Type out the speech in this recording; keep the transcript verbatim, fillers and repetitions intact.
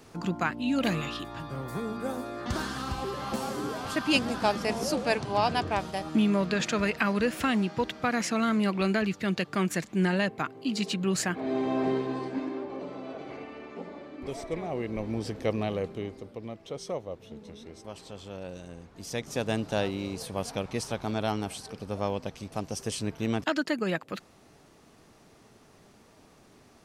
grupa Uriah Heep. Przepiękny koncert, super było, naprawdę. Mimo deszczowej aury fani pod parasolami oglądali w piątek koncert Nalepa i Dzieci Bluesa. Doskonały, no muzyka Nalepy to ponadczasowa przecież jest. Zwłaszcza, że i sekcja dęta, i Suwalska Orkiestra Kameralna, wszystko to dawało taki fantastyczny klimat. A do tego jak pod